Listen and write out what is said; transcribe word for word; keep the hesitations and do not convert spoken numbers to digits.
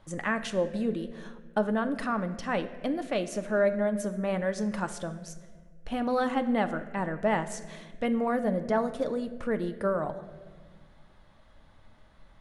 as an actual beauty of an uncommon type in the face of her ignorance of manners and customs. Pamela had never, at her best, been more than a delicately pretty girl.